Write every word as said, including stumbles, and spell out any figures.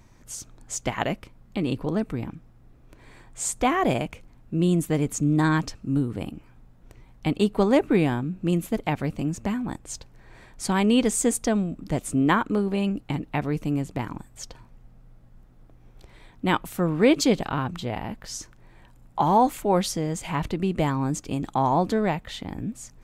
static and equilibrium. Static means that it's not moving, and equilibrium means that everything's balanced. So I need a system that's not moving and everything is balanced. Now, for rigid objects, all forces have to be balanced in all directions,